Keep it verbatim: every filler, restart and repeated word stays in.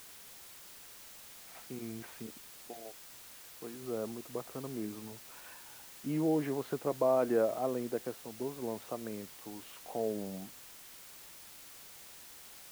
Sim, sim. Bom, pois é, muito bacana mesmo. E hoje você trabalha, além da questão dos lançamentos, com